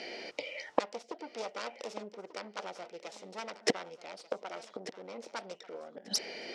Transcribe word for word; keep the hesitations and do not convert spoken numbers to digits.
Aquesta propietat és important per les aplicacions electròniques o per als components per microones.